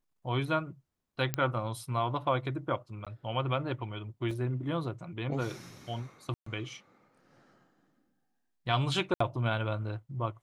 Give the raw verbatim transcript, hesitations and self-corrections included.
O yüzden tekrardan o sınavda fark edip yaptım ben. Normalde ben de yapamıyordum. Quizlerimi biliyorsun zaten. Benim de Of. on sıfır beş. Yanlışlıkla yaptım yani ben de. Bak